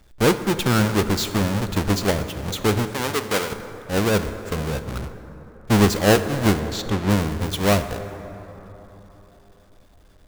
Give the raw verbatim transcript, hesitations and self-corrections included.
Blake returned with his friend to his lodgings, where he found a letter already from Redmond, who was all eagerness to wound his rival.